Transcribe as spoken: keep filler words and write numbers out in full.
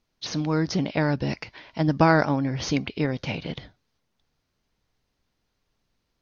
some words in Arabic, and the bar owner seemed irritated.